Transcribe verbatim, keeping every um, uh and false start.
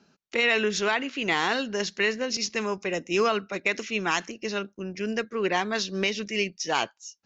Per a l'usuari final, després del sistema operatiu, el paquet ofimàtic és el conjunt de programes més utilitzats.